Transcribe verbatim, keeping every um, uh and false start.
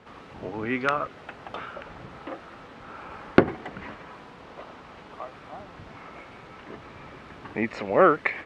We got need some work.